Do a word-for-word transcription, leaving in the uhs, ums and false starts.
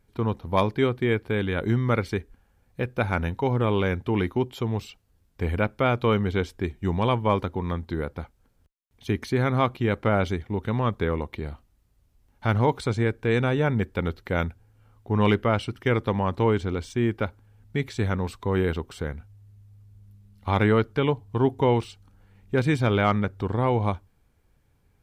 Tunut valtiotieteilijä ymmärsi, että hänen kohdalleen tuli kutsumus tehdä päätoimisesti Jumalan valtakunnan työtä. Siksi hän haki ja pääsi lukemaan teologiaa. Hän hoksasi, ettei enää jännittänytkään, kun oli päässyt kertomaan toiselle siitä, miksi hän uskoo Jeesukseen. Harjoittelu, rukous ja sisälle annettu rauha